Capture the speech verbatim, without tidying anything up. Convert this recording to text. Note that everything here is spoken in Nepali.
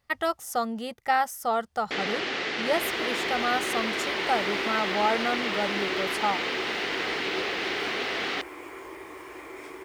कर्नाटक सङ्गीतका सर्तहरू यस पृष्ठमा संक्षिप्त रूपमा वर्णन गरिएको छ।